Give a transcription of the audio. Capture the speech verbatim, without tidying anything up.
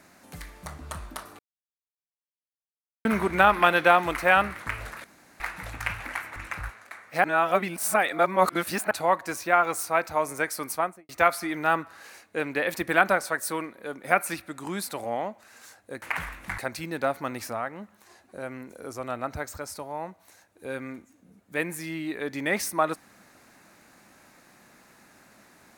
Guten Abend, meine Damen und Herren. Herr Narabilza im Talk des Jahres zweitausendsechsundzwanzig. Ich darf Sie im Namen der F D P-Landtagsfraktion herzlich begrüßen. Kantine darf man nicht sagen, sondern Landtagsrestaurant. Wenn Sie die nächsten Male